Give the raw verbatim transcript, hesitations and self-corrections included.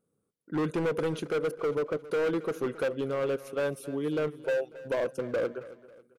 L'ultimo principe vescovo cattolico fu il cardinale Franz Wilhelm von Wartenberg.